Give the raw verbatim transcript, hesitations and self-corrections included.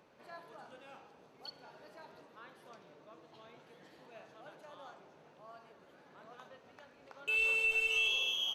आठ saniye. Got the point. Two है. और चलो. और ये.